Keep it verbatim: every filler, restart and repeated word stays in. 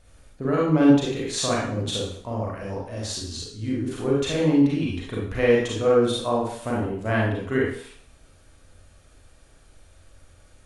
The romantic excitements of R L S's youth were tame indeed compared to those of Fanny Van de Grift.